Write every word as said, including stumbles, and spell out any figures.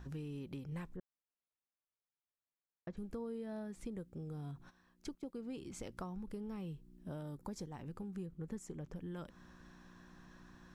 về để nạp. Chúng tôi uh, xin được uh, chúc cho quý vị sẽ có một cái ngày uh, quay trở lại với công việc nó thật sự là thuận lợi.